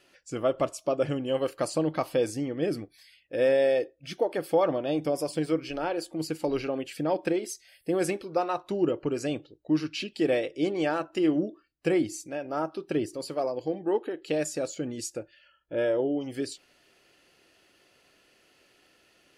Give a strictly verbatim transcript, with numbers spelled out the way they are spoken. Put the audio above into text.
Você vai participar da reunião, vai ficar só no cafezinho mesmo? É, de qualquer forma, né, então as ações ordinárias, como você falou, geralmente final três, tem um exemplo da Natura, por exemplo, cujo ticker é N A T U três, né, Nato três. Então você vai lá no home broker, quer ser acionista é, ou investidor